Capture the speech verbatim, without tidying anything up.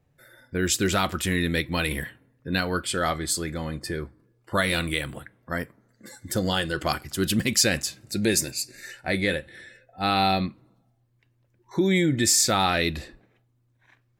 there's there's opportunity to make money here. The networks are obviously going to prey on gambling, right? To line their pockets, which makes sense. It's a business. I get it. Um, who you decide